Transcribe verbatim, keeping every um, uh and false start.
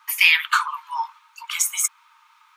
Stand cool, I guess this